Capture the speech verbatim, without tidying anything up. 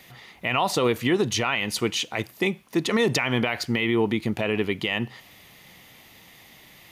And also, if you're the Giants, which I think, the, I mean, the Diamondbacks maybe will be competitive again.